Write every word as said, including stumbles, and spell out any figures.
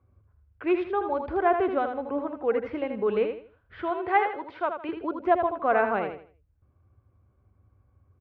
কৃষ্ণ মধ্যরাতে জন্মগ্রহণ করেছিলেন বলে সন্ধ্যায় উৎসবটি উদযাপন করা হয়।